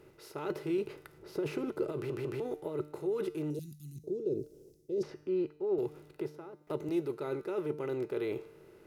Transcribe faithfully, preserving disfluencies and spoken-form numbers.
साथ ही सशुल्क अभियानों और खोज इंजन अनुकूलन एस ई ओ के साथ अपनी दुकान का विपणन करें।